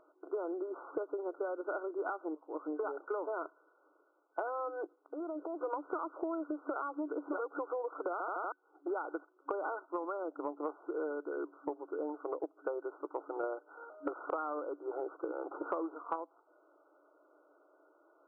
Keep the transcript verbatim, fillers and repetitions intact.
Ja, die setting heb jij dus eigenlijk die avond georganiseerd. Ja, klopt. Ja. Um, hier in Confermaster afgooien gisteravond, is dat ook zorgvuldig gedaan? Ja, dat kon je eigenlijk wel merken, want er was uh, de, bijvoorbeeld een van de optredens, dat was een, uh, een vrouw die heeft uh, een psychose gehad.